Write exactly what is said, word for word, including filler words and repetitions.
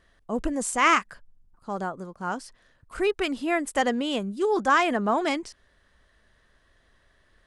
"Open the sack," called out Little Klaus. "Creep in here instead of me, and you will die in a moment."